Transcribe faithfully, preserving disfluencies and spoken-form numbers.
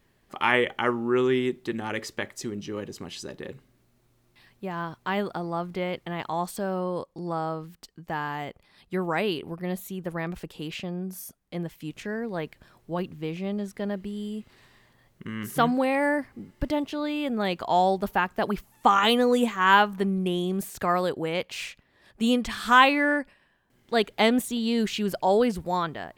I I really did not expect to enjoy it as much as I did. Yeah, I, I loved it. And I also loved that you're right. We're going to see the ramifications in the future. Like White Vision is going to be mm-hmm. somewhere potentially. And like all the fact that we finally have the name Scarlet Witch. The entire like M C U, she was always Wanda.